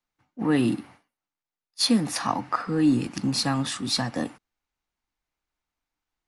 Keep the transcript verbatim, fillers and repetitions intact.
为茜草科野丁香属下的